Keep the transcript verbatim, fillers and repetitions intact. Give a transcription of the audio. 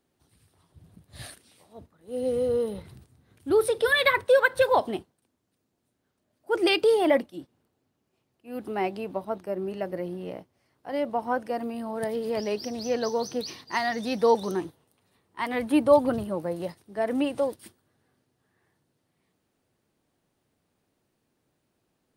Lucy क्यों नहीं डांटती हो बच्चे को अपने? खुद लेटी है लड़की। क्यूट मैगी, बहुत गर्मी लग रही है। अरे बहुत गर्मी हो रही है, लेकिन ये लोगों की एनर्जी दो गुना एनर्जी दो गुनी हो गई है। गर्मी तो